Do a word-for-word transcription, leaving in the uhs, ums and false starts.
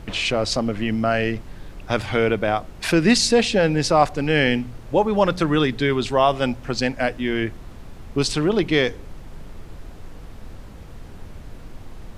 which uh, some of you may have heard about. For this session this afternoon, what we wanted to really do was, rather than present at you, was to really get